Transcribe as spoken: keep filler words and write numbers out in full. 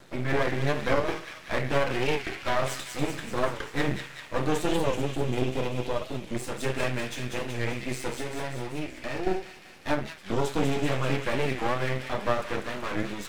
Email ID है dot at the rate cast ink dot in. और दोस्तों जब आप लोग को मेल करेंगे तो आपको इनकी सब्जेक्ट लाइन मेंशन करनी है, इनकी सब्जेक्ट लाइन होगी एल एम। दोस्तों ये भी हमारी पहली रिक्वायरमेंट। अब बात करते हैं हमारे